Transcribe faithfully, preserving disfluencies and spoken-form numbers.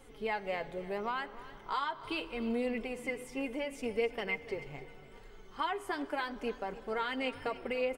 किया गया दुर्व्यवहार आपकी इम्यूनिटी से सीधे सीधे कनेक्टेड है। हर संक्रांति पर पुराने कपड़े,